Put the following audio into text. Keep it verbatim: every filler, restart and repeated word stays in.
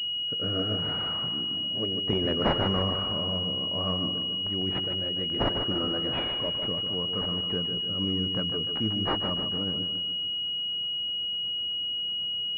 hogy tényleg aztán a, a, a Jóistennel egy egészen különleges kapcsolat volt az, amit, ami őt ebből kihúzta.